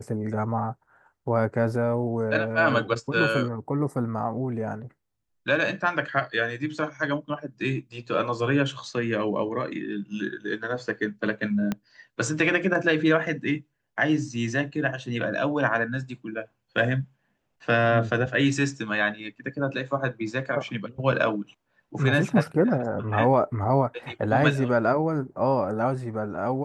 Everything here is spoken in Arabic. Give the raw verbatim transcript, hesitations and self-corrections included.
في الجامعة وهكذا، لا انا و- فاهمك بس وكله في آه، الم- كله في المعقول يعني. لا لا انت عندك حق يعني، دي بصراحه حاجه ممكن واحد ايه، دي تبقى نظريه شخصيه او او راي ل- ل- لنفسك انت، لكن آه، بس انت كده كده هتلاقي في واحد ايه عايز يذاكر عشان يبقى الاول على الناس دي كلها، فاهم؟ ف... مم. فده في اي سيستم يعني، كده كده هتلاقي في واحد بيذاكر عشان يبقى هو الاول، وفي ناس مفيش هتلاقي مشكلة، ما هو ما هو اللي يكون عايز يبقى الاول. الأول اه اللي عاوز يبقى الأول